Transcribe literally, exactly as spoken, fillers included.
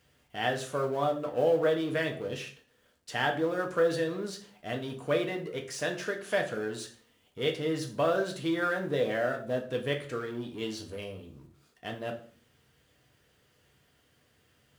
As for one already vanquished, tabular prisons and equated eccentric fetters, it is buzzed here and there that the victory is vain, and that